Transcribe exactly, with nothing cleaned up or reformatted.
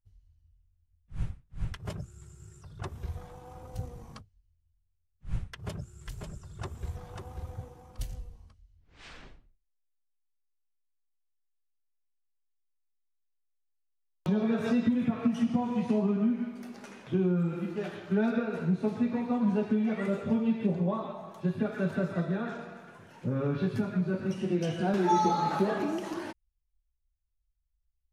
Je remercie tous les participants qui sont venus de Villers Club. Nous sommes très contents de vous accueillir à notre premier tournoi. J'espère que ça se passera bien. Euh, J'espère que vous apprécierez la salle et les conditions.